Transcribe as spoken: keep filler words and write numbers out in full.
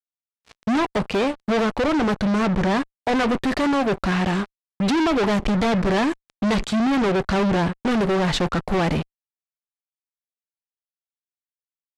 No oke gugakorwo na matu ma mbura ona gutuika no gukara. Ndiuma gugatinda mbura na kiumia no gukaura no ni gugacoka kware.